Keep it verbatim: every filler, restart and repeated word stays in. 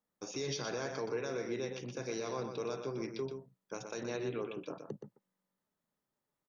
Hazien sareak aurrera begira ekintza gehiago antolatu ditu gaztainari lotuta.